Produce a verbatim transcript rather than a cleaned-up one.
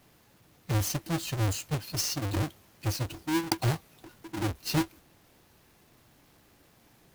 Elle s'étend sur une superficie de et se trouve à de pieds.